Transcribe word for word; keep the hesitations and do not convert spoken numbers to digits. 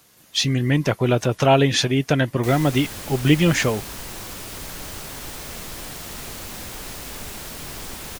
Similmente a quella teatrale inserita nel programma di "Oblivion Show".